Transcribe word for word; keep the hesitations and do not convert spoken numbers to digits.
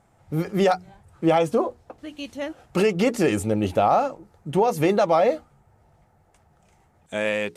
Wie, wie heißt du? Brigitte. Brigitte ist nämlich da. Du hast wen dabei? Äh,